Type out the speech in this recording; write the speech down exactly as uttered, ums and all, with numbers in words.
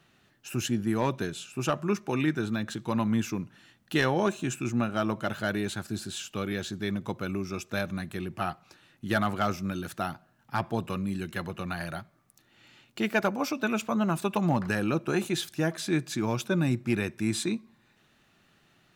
στους ιδιώτες, στους απλούς πολίτες να εξοικονομήσουν και όχι στους μεγαλοκαρχαρίες αυτής της ιστορίας, είτε είναι Κοπελούζο, Στέρνα κλπ, για να βγάζουν λεφτά από τον ήλιο και από τον αέρα. Και κατά πόσο τέλος πάντων αυτό το μοντέλο το έχεις φτιάξει έτσι ώστε να υπηρετήσει